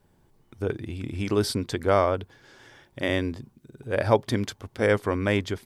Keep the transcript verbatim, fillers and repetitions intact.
that he, he listened to God, and that helped him to prepare for a major